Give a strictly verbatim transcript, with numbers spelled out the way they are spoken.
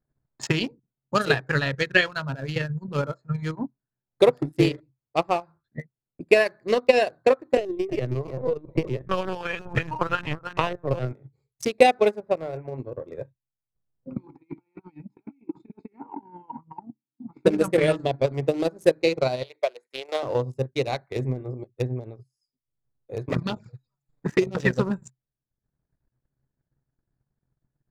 ¿Sí? Bueno, Sí, la pero la de Petra es una maravilla del mundo, ¿verdad? Si no me equivoco. creo que Así sí, que, ajá. sí. Y queda no queda creo que queda en Libia, ¿no? O en Siria. No, no, en en Jordania. Ah, en Jordania. Sí, queda por esa zona del mundo, en realidad. Tendrías que ver el mapa. Mientras más se acerque a Israel y Palestina, o se acerque a Irak, es menos es menos es más Es más, sí, no, sí, eso